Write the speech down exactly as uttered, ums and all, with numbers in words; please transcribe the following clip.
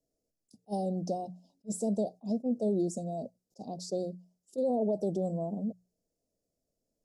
And uh, he said that I think they're using it to actually figure out what they're doing wrong